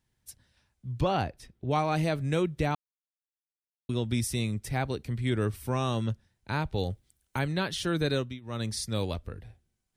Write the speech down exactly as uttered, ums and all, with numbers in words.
But while I have no doubt we'll be seeing tablet computer from Apple, I'm not sure that it'll be running Snow Leopard.